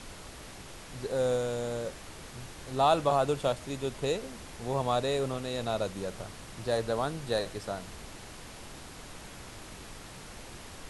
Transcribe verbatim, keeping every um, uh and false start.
लाल बहादुर शास्त्री जो थे वो हमारे, उन्होंने ये नारा दिया था, जय जवान जय किसान।